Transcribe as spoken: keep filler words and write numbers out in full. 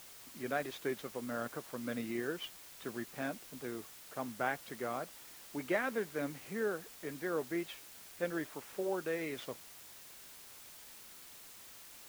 United States of America for many years to repent and to come back to God. We gathered them here in Vero Beach, Henry, for four days of